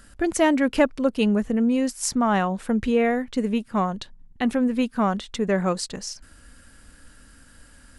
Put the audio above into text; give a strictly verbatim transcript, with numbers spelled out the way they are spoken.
Prince Andrew kept looking with an amused smile from Pierre to the Vicomte, and from the Vicomte to their hostess.